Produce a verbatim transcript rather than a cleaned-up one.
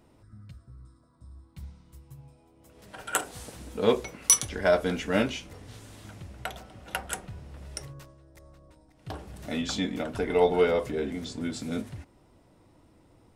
Oh, get your half inch wrench. And you just need, you don't take it all the way off yet, you can just loosen it.